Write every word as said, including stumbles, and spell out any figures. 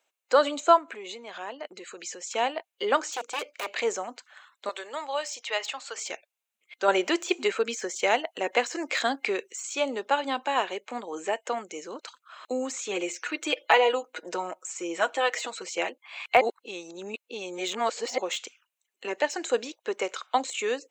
Dans une forme plus générale de phobie sociale, l'anxiété est présente dans de nombreuses situations sociales. Dans les deux types de phobie sociale, la personne craint que si elle ne parvient pas à répondre aux attentes des autres, ou si elle est scrutée à la loupe dans ses interactions sociales, elle est et n'est jamais rejetée. La personne phobique peut être anxieuse